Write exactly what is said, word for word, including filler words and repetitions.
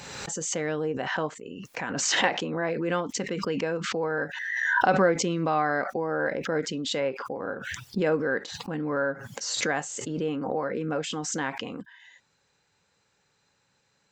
necessarily the healthy kind of snacking, right? We don't typically go for a protein bar or a protein shake or yogurt when we're stress eating or emotional snacking.